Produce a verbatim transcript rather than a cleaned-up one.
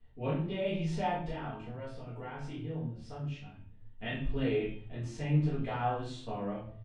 One day he sat down to rest on a grassy hill in the sunshine, and played and sang to beguile his sorrow.